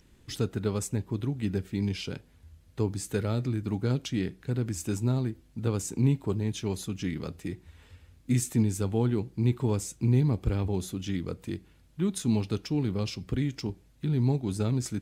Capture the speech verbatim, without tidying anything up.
Možete da vas neko drugi definiše. To biste radili drugačije kada biste znali da vas niko neće osuđivati. Istini za volju, niko vas nema pravo osuđivati. Ljudi su možda čuli vašu priču ili mogu zamisliti